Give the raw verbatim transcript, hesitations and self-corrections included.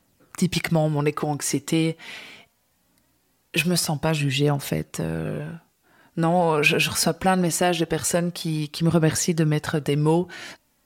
typiquement mon éco-anxiété, je me sens pas jugée en fait. Euh, non, je, je reçois plein de messages de personnes qui, qui me remercient de mettre des mots